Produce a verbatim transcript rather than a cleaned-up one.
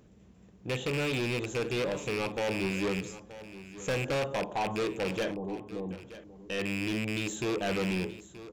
National University of Singapore Museums, Centre for Public Project Management, and Nemesu Avenue.